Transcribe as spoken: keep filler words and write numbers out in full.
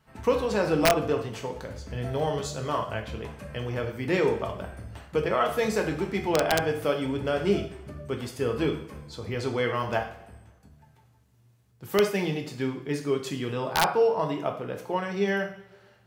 Pro Tools has a lot of built-in shortcuts, an enormous amount actually, and we have a video about that. But there are things that the good people at Avid thought you would not need, but you still do. So here's a way around that. The first thing you need to do is go to your little apple on the upper left corner here.